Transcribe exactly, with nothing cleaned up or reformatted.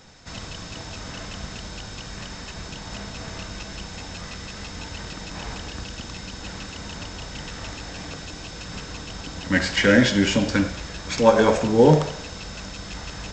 Makes a change, do something slightly off the wall.